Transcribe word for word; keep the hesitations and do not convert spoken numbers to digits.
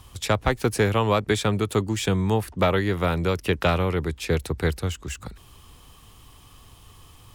چپک تا تهران باید بشم دو تا گوش مفت برای ونداد که قراره به چرت و پرتاش گوش کنم.